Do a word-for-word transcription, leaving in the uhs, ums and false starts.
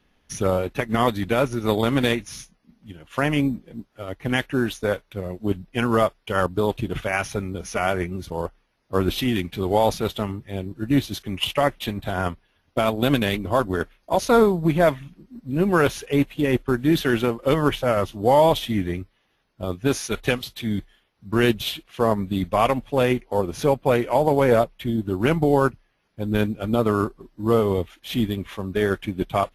uh, technology does is eliminates you know, framing uh, connectors that uh, would interrupt our ability to fasten the sidings or, or the sheathing to the wall system, and reduces construction time by eliminating hardware. Also, we have numerous A P A producers of oversized wall sheathing. Uh, this attempts to bridge from the bottom plate or the sill plate all the way up to the rim board, and then another row of sheathing from there to the top